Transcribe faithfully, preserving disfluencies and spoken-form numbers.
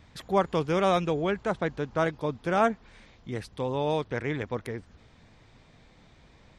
cuartos de hora dando vueltas para intentar encontrar, y es todo terrible porque